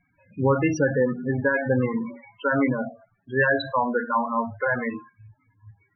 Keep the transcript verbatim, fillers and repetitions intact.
What is certain is that the name Traminer derives from the town of Tramin.